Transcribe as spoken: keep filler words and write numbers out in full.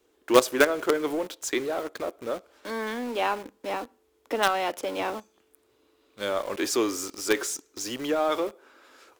Du hast wie lange in Köln gewohnt? Zehn Jahre knapp, ne? Mm, ja, ja, genau, ja, zehn Jahre. Ja, und ich so sechs, sieben Jahre.